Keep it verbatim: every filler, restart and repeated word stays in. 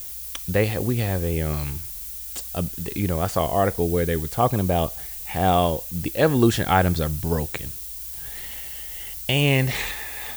they ha- we have a um a, you know I saw an article where they were talking about how the evolution items are broken, and